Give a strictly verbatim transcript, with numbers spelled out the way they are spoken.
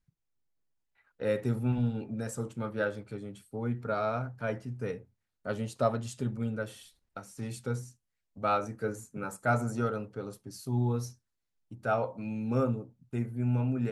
É, teve um, nessa última viagem que a gente foi para Caetité. A gente estava distribuindo as, as cestas básicas nas casas e orando pelas pessoas e tal. Mano, teve uma mulher